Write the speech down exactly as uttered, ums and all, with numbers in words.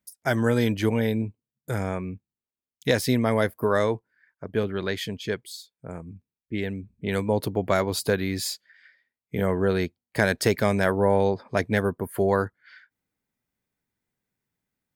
I'm really enjoying, um, yeah, seeing my wife grow, uh, build relationships, um, be in, you know, multiple Bible studies, you know, really kind of take on that role like never before.